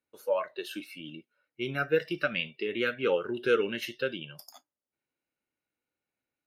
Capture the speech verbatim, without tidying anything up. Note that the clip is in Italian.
forte sui fili e inavvertitamente riavviò il routerone cittadino.